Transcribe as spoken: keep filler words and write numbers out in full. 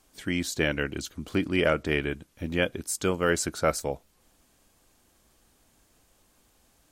three standard is completely outdated, and yet it's still very successful.